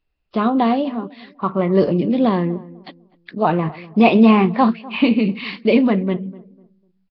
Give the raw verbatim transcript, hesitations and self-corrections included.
cháu đấy, hoặc, hoặc là lựa những cái lời gọi là nhẹ nhàng thôi để mình mình